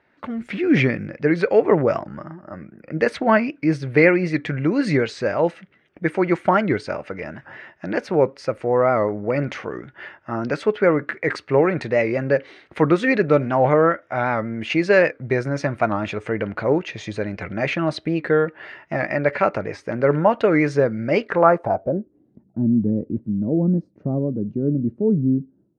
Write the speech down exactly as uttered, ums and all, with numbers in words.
confusion, there is overwhelm. Um, and that's why it's very easy to lose yourself before you find yourself again. And that's what Sephora went through. Uh, that's what we're exploring today. And uh, for those of you that don't know her, um, she's a business and financial freedom coach. She's an international speaker uh, and a catalyst. And her motto is uh, make life happen. And uh, if no one has traveled the journey before you,